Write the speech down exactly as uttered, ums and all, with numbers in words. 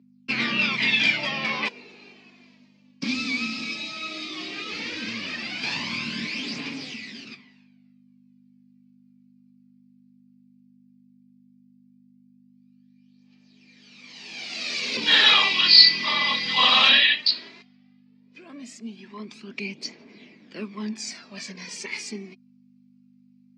Promise me you won't forget there once was an assassin.